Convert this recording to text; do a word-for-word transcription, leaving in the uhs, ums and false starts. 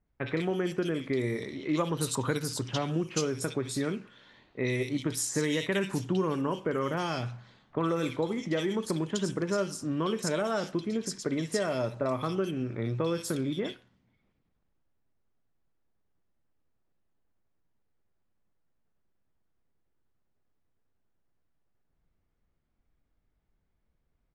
aquel momento en el que íbamos a escoger se escuchaba mucho de esta cuestión eh, y pues se veía que era el futuro, ¿no? Pero ahora con lo del COVID ya vimos que a muchas empresas no les agrada. ¿Tú tienes experiencia trabajando en, en todo esto en línea?